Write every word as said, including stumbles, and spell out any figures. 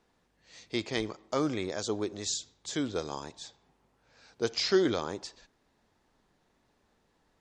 He came only as a witness to the light. The true light